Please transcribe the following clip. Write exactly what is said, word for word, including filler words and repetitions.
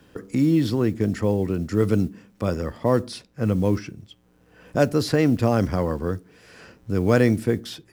are easily controlled and driven by their hearts and emotions. At the same time, however, the wedding fix